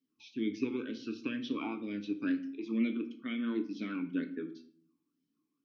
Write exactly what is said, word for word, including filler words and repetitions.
To exhibit a substantial avalanche effect is one of its primary design objectives.